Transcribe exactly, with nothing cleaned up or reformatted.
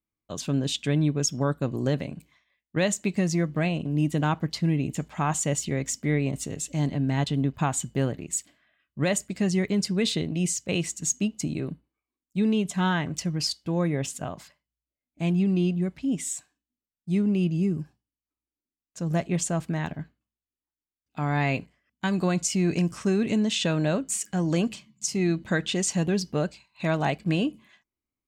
from the strenuous work of living. Rest because your brain needs an opportunity to process your experiences and imagine new possibilities. Rest because your intuition needs space to speak to you. You need time to restore yourself, and you need your peace. You need you. So let yourself matter. All right. I'm going to include in the show notes a link to purchase Heather's book, Hair Like Me.